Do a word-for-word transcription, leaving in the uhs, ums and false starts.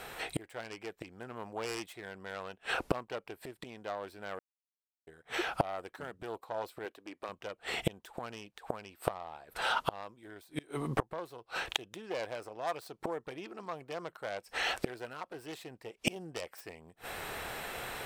You're trying to get the minimum wage here in Maryland bumped up to fifteen dollars an hour. Uh, the current bill calls for it to be bumped up in twenty twenty-five. Um, your, your proposal to do that has a lot of support, but even among Democrats, there's an opposition to indexing